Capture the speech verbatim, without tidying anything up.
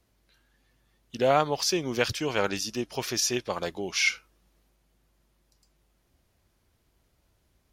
Il a amorcé une ouverture vers les idées professées par la gauche.